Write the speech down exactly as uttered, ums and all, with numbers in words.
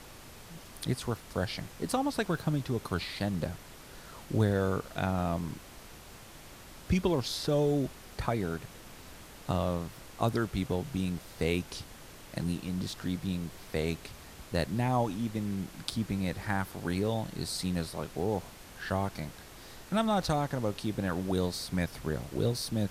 It's refreshing. It's almost like we're coming to a crescendo where um, people are so tired of other people being fake and the industry being fake that now even keeping it half real is seen as like, whoa, shocking. And I'm not talking about keeping it Will Smith real. Will Smith